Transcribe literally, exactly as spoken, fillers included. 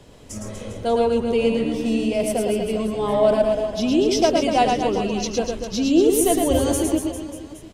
Então eu entendo que essa lei veio numa hora de instabilidade política, de insegurança